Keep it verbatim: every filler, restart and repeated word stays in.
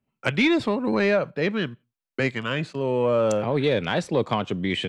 Adidas on the way up. They've been making nice little. Uh, oh yeah, nice little contribution.